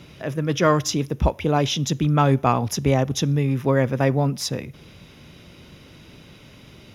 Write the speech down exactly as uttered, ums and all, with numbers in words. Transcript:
of the majority of the population to be mobile, to be able to move wherever they want to.